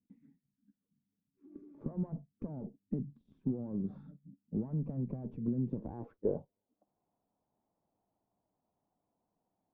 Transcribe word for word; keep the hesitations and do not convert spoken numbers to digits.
From atop its walls, one can catch a glimpse of Africa.